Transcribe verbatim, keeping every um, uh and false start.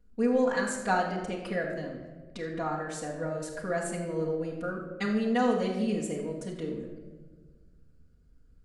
"We will ask God to take care of them, dear daughter," said Rose, caressing the little weeper, "and we know that He is able to do it."